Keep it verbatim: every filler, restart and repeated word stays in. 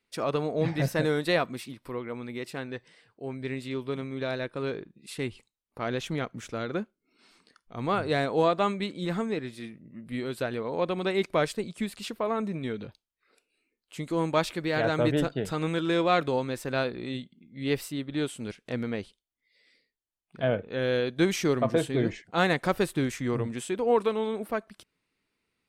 Şu adamı on bir sene önce yapmış ilk programını. Geçen de on birinci yıl dönümüyle alakalı şey paylaşım yapmışlardı. Ama yani o adam bir ilham verici bir özelliği var. O adamı da ilk başta iki yüz kişi falan dinliyordu. Çünkü onun başka bir yerden ya, bir ta- tanınırlığı vardı. O mesela U F C'yi biliyorsundur, M M A. Evet. Ee, dövüş yorumcusuydu. Kafes dövüş. Aynen, kafes dövüşü yorumcusuydu. Oradan onun ufak bir